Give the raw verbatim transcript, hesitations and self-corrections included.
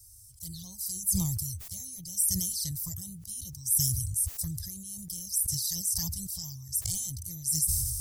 Then Whole Foods Market. They're your destination for unbeatable savings. From premium gifts to show-stopping flowers and irresistible